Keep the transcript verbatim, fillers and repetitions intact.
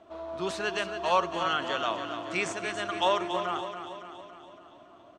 दूसरे दिन और गुना जलाओ, तीसरे दिन और गुना।